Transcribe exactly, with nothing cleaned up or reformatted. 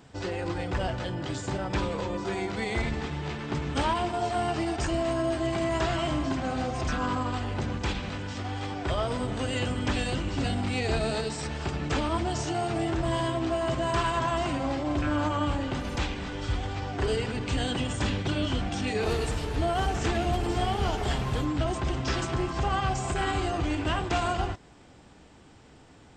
Say we're not in December, oh baby. I will love you till the end of time. I will wait a million years. Promise you'll remember that you're mine. Baby, can you see through the tears? Love you more than those pictures before. Say you'll remember.